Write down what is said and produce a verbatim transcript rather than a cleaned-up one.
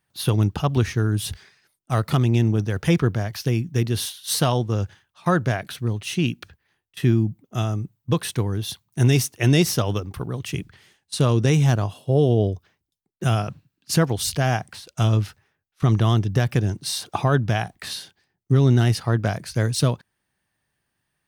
So when publishers are coming in with their paperbacks, they they just sell the hardbacks real cheap to um, bookstores, and they and they sell them for real cheap. So they had a whole uh, several stacks of From Dawn to Decadence hardbacks, really nice hardbacks there. So